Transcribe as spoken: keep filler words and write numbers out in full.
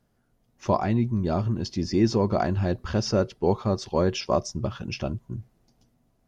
Vor einigen Jahren ist die Seelsorgeeinheit Pressath-Burkhardsreuth-Schwarzenbach entstanden.